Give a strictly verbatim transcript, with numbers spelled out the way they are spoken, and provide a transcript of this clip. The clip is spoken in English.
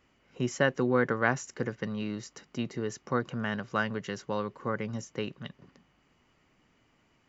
He said the word arrest could have been used due to his poor command of languages while recording his statement.